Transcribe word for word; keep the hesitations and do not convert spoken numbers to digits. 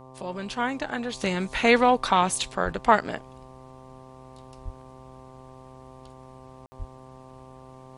when trying to understand payroll cost per department.